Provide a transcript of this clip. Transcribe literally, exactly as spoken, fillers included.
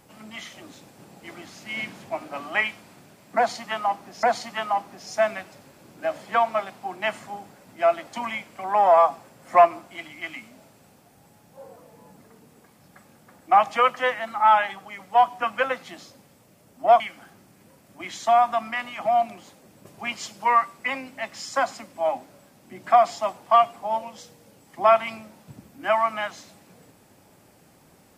Conditions he received from the late President of the, President of the Senate, Lefioma Leponefu Yalituli Toloa from Ili Ili. Now, Georgia and I, we walked the villages. Walked. We saw the many homes which were inaccessible because of potholes, flooding, narrowness,